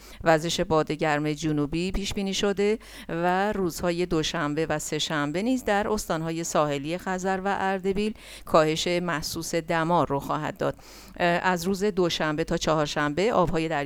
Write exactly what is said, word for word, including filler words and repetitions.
وزش باد گرم جنوبی پیش بینی شده و روزهای دوشنبه و سه‌شنبه نیز در استانهای ساحلی خزر و اردبیل کاهش محسوس دما رو خواهد داد. از روز دوشنبه تا چهارشنبه آبهای